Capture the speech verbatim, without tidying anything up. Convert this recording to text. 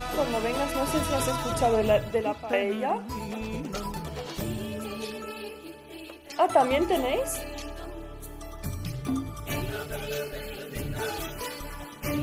Cuando vengas, no sé si has escuchado de la, de la paella. Ah, ¿también tenéis?